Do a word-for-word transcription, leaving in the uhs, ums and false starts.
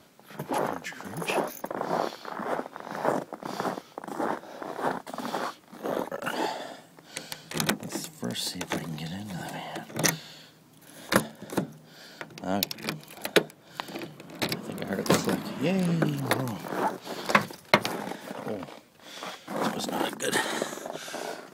French, French. Let's first see if I can get into the man. Okay. I think I heard it click. Yay! Oh, that was not good.